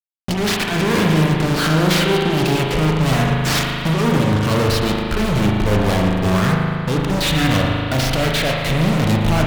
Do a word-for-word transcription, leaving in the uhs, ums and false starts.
Here's other available Holosuite media programs. Rolling Holosuite Preview Program or Open Channel, a Star Trek community podcast.